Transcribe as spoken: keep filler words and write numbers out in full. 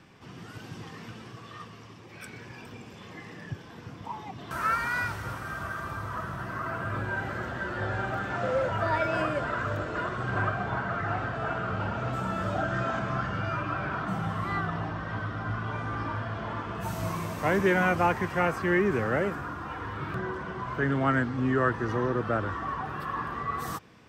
Right? They don't have Alcatraz here either, right? I think the one in New York is a little better.